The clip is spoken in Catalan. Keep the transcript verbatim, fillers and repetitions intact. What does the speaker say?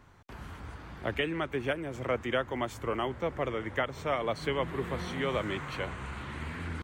Aquell mateix any es retirà com a astronauta per dedicar-se a la seva professió de metge.